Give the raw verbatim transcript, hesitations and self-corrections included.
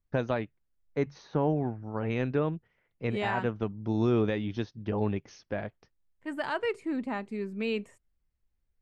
because like it's so random and out Yeah. of the blue that you just don't expect. Because the other two tattoos made